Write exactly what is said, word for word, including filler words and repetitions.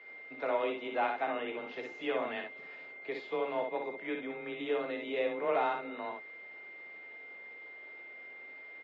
introiti da canone di concessione, che sono poco più di un milione di euro l'anno.